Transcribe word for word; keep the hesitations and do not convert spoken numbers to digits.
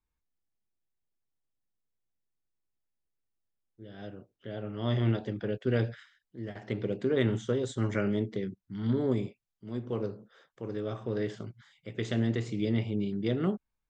Claro, claro, no, es una temperatura, las temperaturas en Ushuaia son realmente muy, muy por, por debajo de eso, especialmente si vienes en invierno.